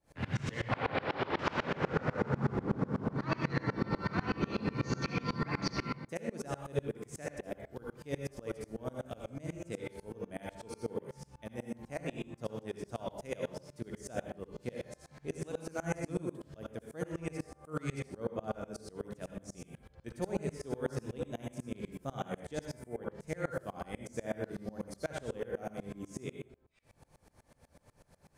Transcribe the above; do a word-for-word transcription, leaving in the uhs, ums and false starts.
Teddy was outfitted with a cassette deck where kids placed one of many tapes full of magical stories, and then Teddy told his tall tales to excited little kids. His lips and eyes moved like the friendliest, furriest robot on the storytelling scene. The toy hit stores in late nineteen eighty-five, just before a terrifying Saturday morning special aired on A B C.